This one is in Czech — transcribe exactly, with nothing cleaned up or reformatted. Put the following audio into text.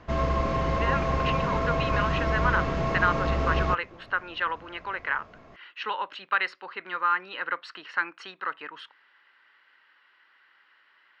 Během funkčního období Miloše Zemana senátoři zvažovali ústavní žalobu několikrát. Šlo o případy zpochybňování evropských sankcí proti Rusku.